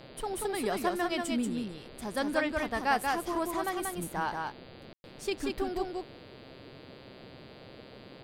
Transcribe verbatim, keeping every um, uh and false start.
총 스물여섯 명의 주민이 자전거를 타다가 사고로 사망했습니다. 시교통국